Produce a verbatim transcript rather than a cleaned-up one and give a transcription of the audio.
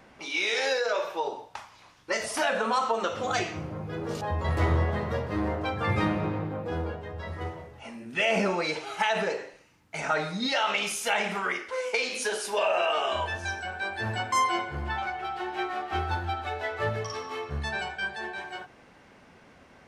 Beautiful. Let's serve them up on the plate. And there we have it, our yummy savoury pizza swirls.